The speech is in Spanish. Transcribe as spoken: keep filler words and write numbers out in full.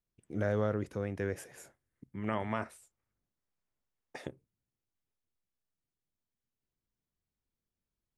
La debo haber visto veinte veces. No, más.